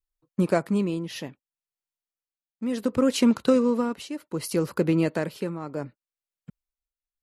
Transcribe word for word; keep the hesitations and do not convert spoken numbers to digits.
Никак не меньше. Между прочим, кто его вообще впустил в кабинет архимага?